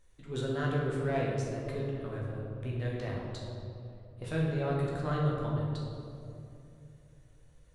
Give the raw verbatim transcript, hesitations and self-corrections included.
It was a ladder of rays there could, however, be no doubt. If only I could climb upon it.